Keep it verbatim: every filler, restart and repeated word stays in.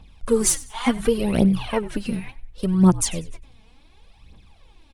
grows heavier and heavier, he muttered.